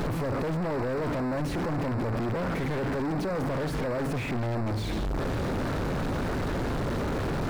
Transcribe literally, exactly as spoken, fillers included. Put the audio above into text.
Reflecteix molt bé la tendència contemplativa que caracteritza els darrers treballs de Ximenes.